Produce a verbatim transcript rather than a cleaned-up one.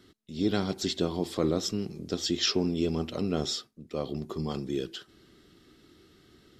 Jeder hat sich darauf verlassen, dass sich schon jemand anders darum kümmern wird.